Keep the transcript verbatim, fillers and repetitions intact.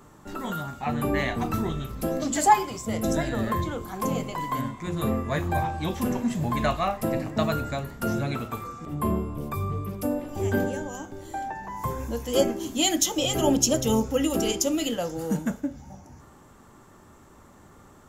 앞으로는 빠는데 앞으로는 그럼 주사기도 있어요. 주사기로 네. 억지로 강제해야 되거든요. 그래서 와이프가 옆으로 조금씩 먹이다가 이제 답답하니까 주사기로 또. 야 귀여워. 너 또 애들 얘는 처음에 애들 오면 지가 쭉 벌리고 이제 젖 먹이려고.